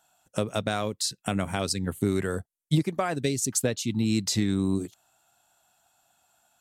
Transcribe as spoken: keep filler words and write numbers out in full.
about, I don't know, housing or food, or you can buy the basics that you need to